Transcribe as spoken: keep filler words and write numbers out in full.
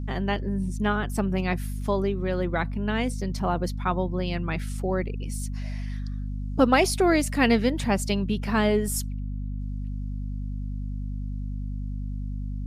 And that is not something I fully really recognized until I was probably in my forties. But my story is kind of interesting because